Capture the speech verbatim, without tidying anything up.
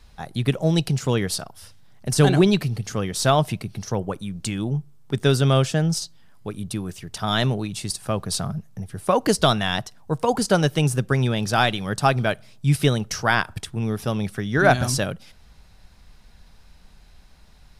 Uh, you could only control yourself. And so when you can control yourself, you can control what you do with those emotions, what you do with your time, what you choose to focus on. And if you're focused on that, or focused on the things that bring you anxiety, and we were talking about you feeling trapped when we were filming for your yeah. episode,